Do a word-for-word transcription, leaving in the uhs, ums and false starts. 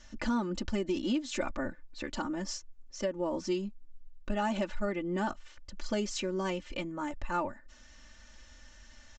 "Come to play the eavesdropper, Sir Thomas," said Wolsey, "but I have heard enough to place your life in my power."